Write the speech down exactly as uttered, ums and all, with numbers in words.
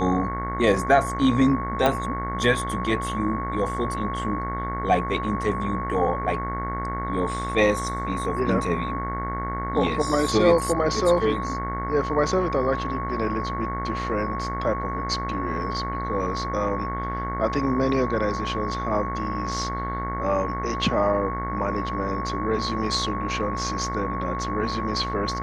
yes, that's even that's just to get you your foot into like the interview door, like your first phase of yeah. interview. For, yes. for myself, so for myself, it's yeah, for myself, it has actually been a little bit different type of experience because um, I think many organizations have these um, H R management resume solution system that resumes first